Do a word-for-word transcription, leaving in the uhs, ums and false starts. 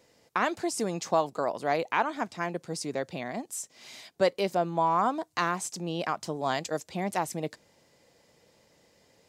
I'm pursuing twelve girls, right? I don't have time to pursue their parents. But if a mom asked me out to lunch, or if parents asked me to